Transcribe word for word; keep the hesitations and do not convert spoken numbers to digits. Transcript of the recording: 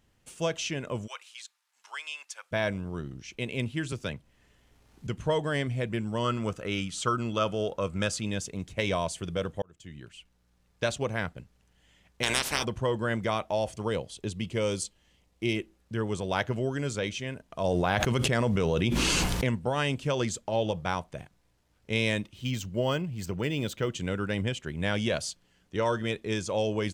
reflection of what he's bringing to Baton Rouge. And, and here's the thing. The program had been run with a certain level of messiness and chaos for the better part of two years. That's what happened. And that's how the program got off the rails, is because it there was a lack of organization, a lack of accountability, and Brian Kelly's all about that. And he's won. He's the winningest coach in Notre Dame history. Now, yes, the argument is always